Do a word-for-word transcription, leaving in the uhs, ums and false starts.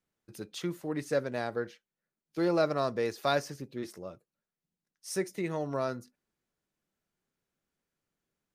It's a two forty-seven average, three eleven on base, five sixty-three slug, sixteen home runs,